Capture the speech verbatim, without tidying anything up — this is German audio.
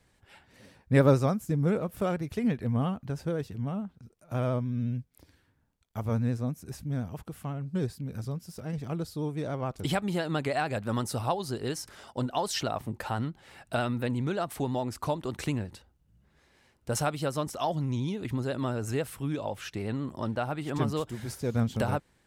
Ja, aber sonst, die Müllabfuhr, die klingelt immer, das höre ich immer. Ähm, aber nee, sonst ist mir aufgefallen, nö, ist mir, sonst ist eigentlich alles so wie erwartet. Ich habe mich ja immer geärgert, wenn man zu Hause ist und ausschlafen kann, ähm, wenn die Müllabfuhr morgens kommt und klingelt. Das habe ich ja sonst auch nie. Ich muss ja immer sehr früh aufstehen und da habe ich Stimmt, immer so... du bist ja dann schon... Da hab,